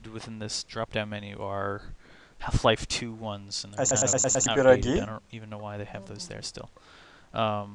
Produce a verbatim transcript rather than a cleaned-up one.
within this drop-down menu are Half-Life two ones, and I, I, I, I, I, I don't even know why they have those there still. Um,